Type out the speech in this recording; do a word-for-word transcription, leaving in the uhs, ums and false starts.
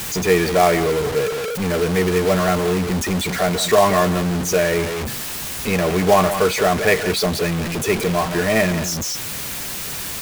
Tatum's value a little bit. You know, that maybe they went around the league and teams are trying to strong arm them and say, you know, we want a first round pick or something to take him off your hands.